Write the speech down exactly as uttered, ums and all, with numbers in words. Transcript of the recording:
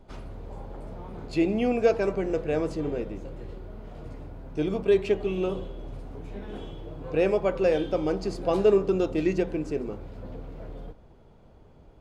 జెన్యూన్గా కనపడిన ప్రేమ సినిమా ఇది. తెలుగు ప్రేక్షకుల్లో ప్రేమ పట్ల ఎంత మంచి స్పందన ఉంటుందో తెలియజెప్పిన సినిమా.